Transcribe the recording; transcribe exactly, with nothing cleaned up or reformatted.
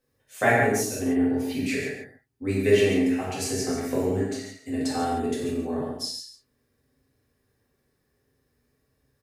Fragments of an interval future, revisioning consciousness unfoldment in a time between worlds.